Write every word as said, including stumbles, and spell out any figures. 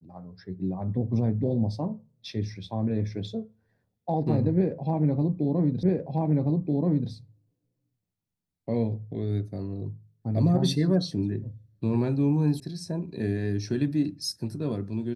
Yani o şekilde. Hani dokuz ayda olmasan şey süresi, hamilelik süresi altı ayda bir hamile kalıp doğurabilirsin. Ve hamile kalıp doğurabilirsin. Oh, evet anladım. Hani Ama abi şey kendisi var şimdi. Normal doğumu enstresen şöyle bir sıkıntı da var. Bunu